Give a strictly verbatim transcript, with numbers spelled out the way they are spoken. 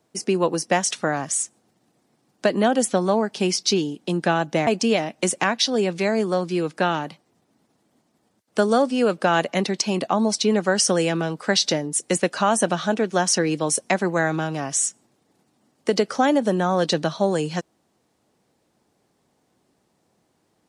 be what was best for us. But notice the lowercase g in God there. The idea is actually a very low view of God. The low view of God entertained almost universally among Christians is the cause of a hundred lesser evils everywhere among us. The decline of the knowledge of the holy has